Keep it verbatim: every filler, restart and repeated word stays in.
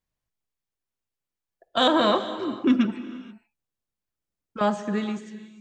Aham. Nossa, que delícia.